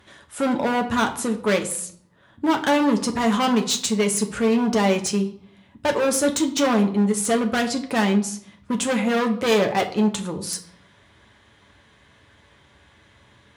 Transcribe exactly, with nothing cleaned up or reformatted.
from all parts of Greece, not only to pay homage to their supreme deity, but also to join in the celebrated games which were held there at intervals.